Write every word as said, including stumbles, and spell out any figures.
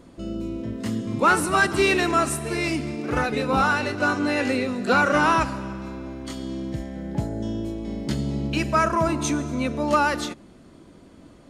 Возводили мосты, пробивали тоннели в горах, и порой чуть не плача